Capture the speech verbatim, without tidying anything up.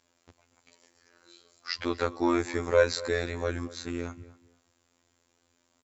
Что такое февральская революция?